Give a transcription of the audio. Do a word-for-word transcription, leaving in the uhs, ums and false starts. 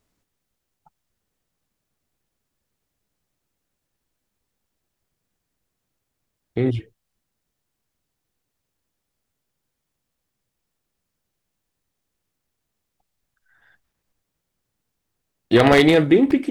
Entendi. E é uma ilhinha bem